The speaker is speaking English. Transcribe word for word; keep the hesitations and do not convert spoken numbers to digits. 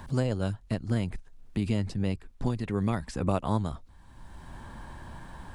Layla, at length, began to make pointed remarks about Alma.